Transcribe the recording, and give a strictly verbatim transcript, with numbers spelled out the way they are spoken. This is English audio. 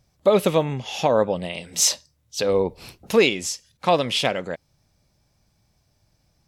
Both of them horrible names. So, please, call them Shadowgrave.